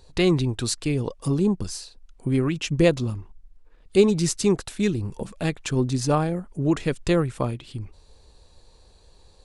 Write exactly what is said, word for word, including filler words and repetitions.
Tending to scale Olympus, we reach Bedlam. Any distinct feeling of actual desire would have terrified him.